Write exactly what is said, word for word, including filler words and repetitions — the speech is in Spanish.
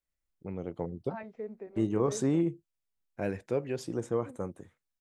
no me lo comentó. Ay, gente, no Y yo puede ser. sí, al stop, yo sí le sé bastante.